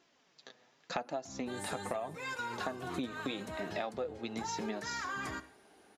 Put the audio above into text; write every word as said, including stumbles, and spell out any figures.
Kartar Singh Thakral, Tan Hwee Hwee and Albert Winnie Simers.